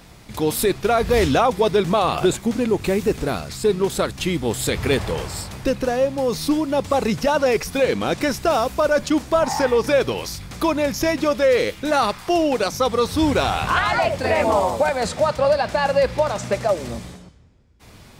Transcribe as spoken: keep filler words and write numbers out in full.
Se traga el agua del mar. Descubre lo que hay detrás en los archivos secretos. Te traemos una parrillada extrema que está para chuparse los dedos, con el sello de la pura sabrosura. ¡Al extremo! Jueves cuatro de la tarde por Azteca uno.